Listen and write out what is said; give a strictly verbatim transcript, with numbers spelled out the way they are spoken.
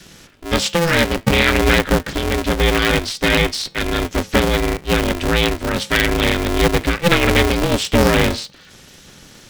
the story of a piano maker coming to the United States and then fulfilling, you know, a dream for his family, and then you become, you know what I mean? The whole story is